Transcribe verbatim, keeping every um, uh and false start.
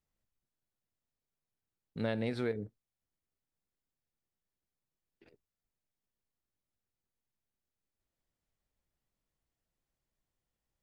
Não é nem zoeira.